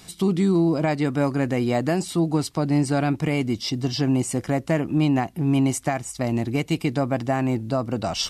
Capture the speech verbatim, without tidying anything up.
U studiju Radio Beograda jedan su gospodin Zoran Predić, državni sekretar Ministarstva energetike. Dobar dan i dobrodošli.